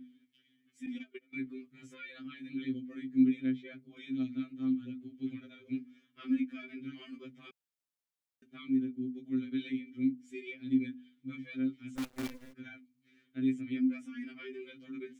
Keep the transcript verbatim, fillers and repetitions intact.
Syria petrol ரசாயன ஆயுதங்களை ஒப்படைக்கும்படி Russia கோரியதால் தான் தாம் அதற்கு ஒப்புக்கொண்டதாகவும் அமெரிக்காவின் ராணுவ தாம் இதற்கு ஒப்புக்கொள்ளவில்லை என்றும் சிரிய அதிபர் பஷர் அல் அசாத் தெரிவித்திருக்கிறார். அதே சமயம் ரசாயன ஆயுதங்கள் தொடர்பில்